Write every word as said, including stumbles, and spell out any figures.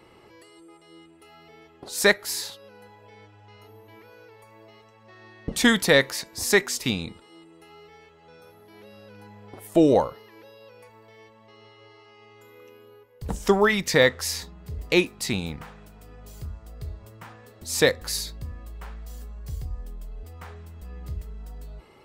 six. Two ticks, sixteen. Four. Three ticks, eighteen. Six.